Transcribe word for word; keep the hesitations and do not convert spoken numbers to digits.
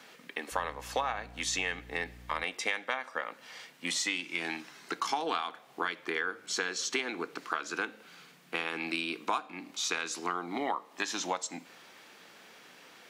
in front of a flag, you see them in, on a tan background. You see in the call out right there says stand with the president, and the button says learn more. This is what's